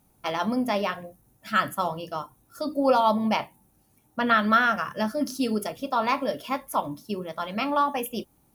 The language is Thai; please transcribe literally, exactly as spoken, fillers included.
แล้วมึงจะยังหารสองอีกอ่ะคือกูรอมึงแบบมานานมากอ่ะแล้วคือคิวจากที่ตอนแรกเหลือแค่สองคิวเนี่ยตอนนี้แม่งล่อไปสิบ